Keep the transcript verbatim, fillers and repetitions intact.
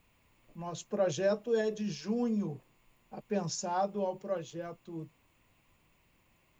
Nosso projeto é de junho, apensado ao projeto